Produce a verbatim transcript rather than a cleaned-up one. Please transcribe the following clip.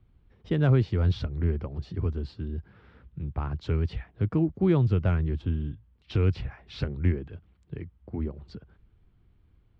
现在会喜欢省略东西，或者是嗯把它遮起来。雇雇用者当然就是遮起来、省略的，对，雇用者。